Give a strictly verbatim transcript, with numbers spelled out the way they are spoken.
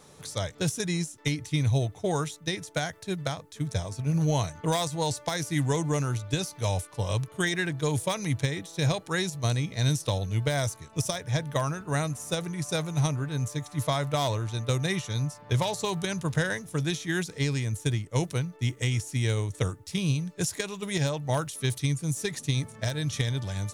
site. The city's eighteen hole course dates back to about two thousand one. The Roswell Spicy Roadrunners Disc Golf Club created a GoFundMe page to help raise money and install new baskets. The site had garnered around seven thousand seven hundred sixty-five dollars in donations. They've also been preparing for this year's Alien City Open. The A C O thirteen is scheduled to be held March fifteenth and sixteenth at Enchanted Lands